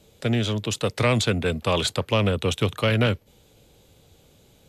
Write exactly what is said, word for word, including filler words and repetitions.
niin sanotusta transcendentaalista planeetoista, jotka ei näy